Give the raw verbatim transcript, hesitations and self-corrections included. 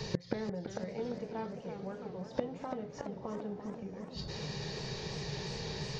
Experiments are aiming to fabricate workable spintronics and quantum computers.